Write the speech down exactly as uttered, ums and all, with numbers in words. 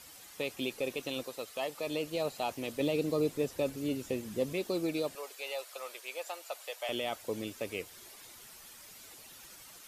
पे क्लिक करके चैनल को सब्सक्राइब कर लीजिए और साथ में बेल आइकन को भी प्रेस कर दीजिए, जिससे जब भी कोई वीडियो अपलोड किया जाए उसका नोटिफिकेशन सबसे पहले आपको मिल सके।